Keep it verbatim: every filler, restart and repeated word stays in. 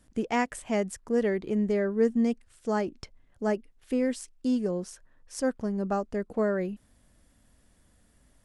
The axe heads glittered in their rhythmic flight, like fierce eagles circling about their quarry.